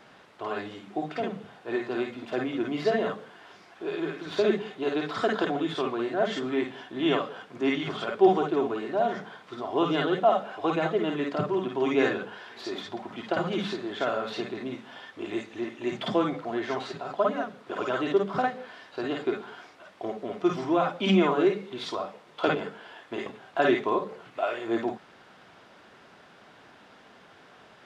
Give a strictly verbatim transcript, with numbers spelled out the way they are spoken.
dans la vie. Aucun. Elle est avec une famille de misère. Euh, vous savez, il y a de très très bons livres sur le Moyen-Âge. Si vous voulez lire des livres sur la pauvreté au Moyen-Âge, vous n'en reviendrez pas. Regardez même les tableaux de Bruegel. C'est beaucoup plus tardif, c'est déjà un siècle et demi. Mais les, les, les trognes qu'ont les gens, c'est incroyable. Mais regardez de près. C'est-à-dire qu'on on peut vouloir ignorer l'histoire. Très bien. Mais à l'époque, bah, il y avait beaucoup.